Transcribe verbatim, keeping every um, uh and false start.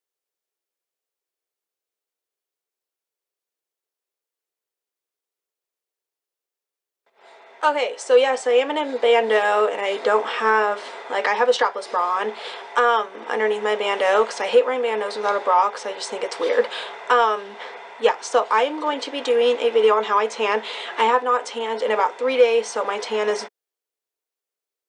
Okay, so yes, I am in a bandeau, and I don't have, like, I have a strapless bra on, um, underneath my bandeau, because I hate wearing bandeaus without a bra, because I just think it's weird. Um, yeah, so I am going to be doing a video on how I tan. I have not tanned in about three days, so my tan is